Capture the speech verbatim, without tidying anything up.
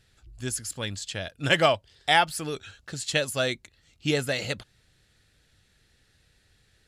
this explains Chet. And I go, absolutely. Because Chet's like, he has that hip.